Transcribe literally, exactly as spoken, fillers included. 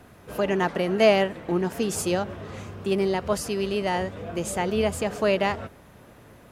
Fueron a aprender un oficio, tienen la posibilidad de salir hacia afuera